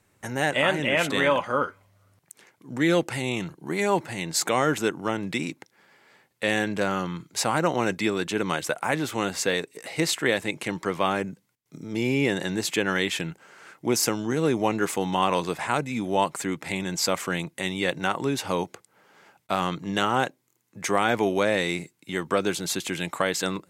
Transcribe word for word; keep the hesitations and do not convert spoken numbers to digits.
And that and, I understand. And real hurt. Real pain, real pain, scars that run deep. And um, so I don't want to delegitimize that. I just want to say history, I think, can provide me and, and this generation with some really wonderful models of how do you walk through pain and suffering and yet not lose hope, um, not drive away your brothers and sisters in Christ. And